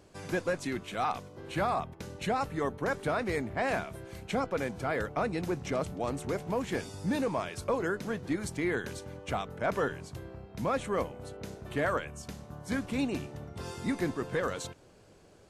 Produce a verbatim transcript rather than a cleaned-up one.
that lets you chop, chop, chop your prep time in half. Chop an entire onion with just one swift motion. Minimize odor, reduce tears. Chop peppers, mushrooms, carrots, zucchini. You can prepare a